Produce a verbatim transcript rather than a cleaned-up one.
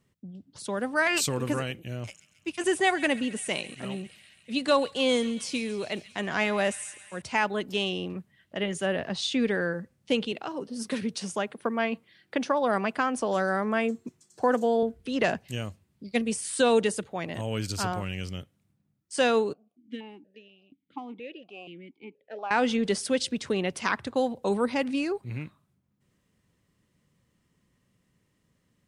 sort of right. Sort of because, right, yeah. Because it's never going to be the same. Nope. I mean, if you go into an, an iOS or tablet game that is a, a shooter thinking, oh, this is going to be just like from my controller on my console or on my portable Vita. Yeah. You're going to be so disappointed. Always disappointing, um, isn't it? So the the Call of Duty game, it, it allows you to switch between a tactical overhead view mm-hmm.